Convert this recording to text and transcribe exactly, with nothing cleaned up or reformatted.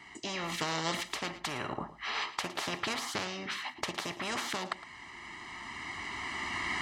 evolved to do, to keep you safe, to keep you focused.